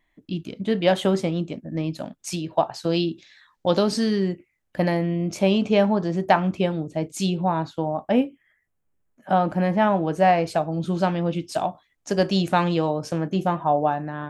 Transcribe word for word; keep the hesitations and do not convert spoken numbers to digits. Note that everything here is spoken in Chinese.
一点，就是比较休闲一点的那一种计划，所以我都是可能前一天或者是当天我才计划说，哎，呃，可能像我在小红书上面会去找这个地方有什么地方好玩啊，